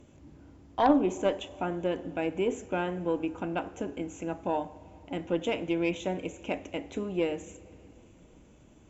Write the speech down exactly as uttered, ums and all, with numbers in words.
All research funded by this grant will be conducted in Singapore, and project duration is capped at two years.